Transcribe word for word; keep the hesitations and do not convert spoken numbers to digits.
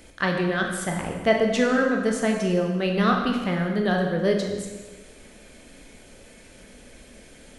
I do not say that the germ of this ideal may not be found in other religions.